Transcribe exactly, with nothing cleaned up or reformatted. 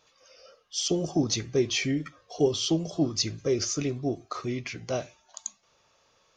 淞沪警备区或淞沪警备司令部可以指代